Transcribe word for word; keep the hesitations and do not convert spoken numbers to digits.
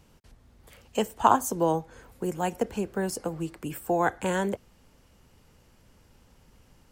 If possible, we'd like the papers a week before and